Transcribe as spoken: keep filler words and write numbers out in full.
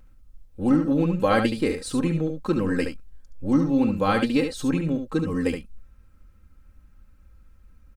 உள்ஊன் வாடிய சுரிமூக்கு நொள்ளை உள்ஊன் வாடிய சுரிமூக்கு நொள்ளை.